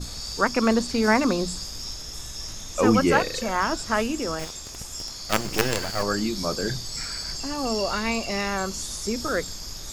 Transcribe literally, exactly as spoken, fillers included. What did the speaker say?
recommend us to your enemies. So oh, what's yeah. up, Chaz? How you doing? I'm good. How are you, Mother? Oh, I am super excited.